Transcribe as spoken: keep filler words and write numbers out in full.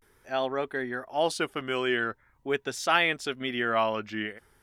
Al Roker, you're also familiar with the science of meteorology.